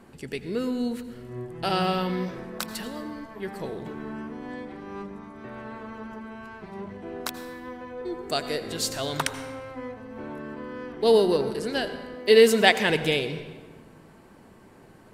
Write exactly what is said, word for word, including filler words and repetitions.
Make your big move. Um, tell him you're cold. Fuck it, just tell him. Whoa, whoa, whoa, isn't that... It isn't that kind of game.